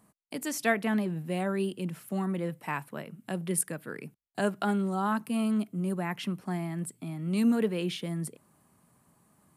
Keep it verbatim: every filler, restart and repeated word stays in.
It's a start down a very informative pathway of discovery, of unlocking new action plans and new motivations.